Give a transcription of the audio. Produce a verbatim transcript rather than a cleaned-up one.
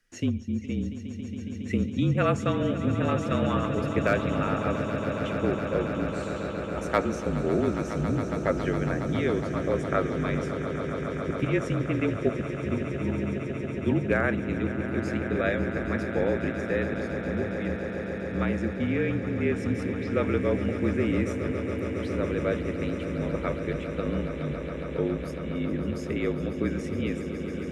Sim, sim, sim, sim, sim. E em relação em relação à hospedagem lá, tipo, alguns as casas são boas, assim, casas de alvenaria ou são aquelas casas mais eu queria, assim, entender um pouco do do lugar, entendeu? Porque eu sei que lá é um lugar mais pobre, etcétera, desenvolvido. Mas eu queria entender, assim, se eu precisava levar alguma coisa extra, se eu precisava levar, de repente, uma garrafa de tanque, ou se, não sei, alguma coisa assim extra.